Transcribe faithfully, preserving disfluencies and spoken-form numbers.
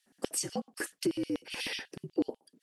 違くて、なんか